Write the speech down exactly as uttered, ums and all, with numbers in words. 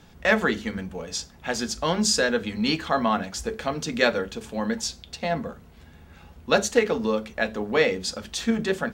Every human voice has its own set of unique harmonics that come together to form its timbre. Let's take a look at the waves of two different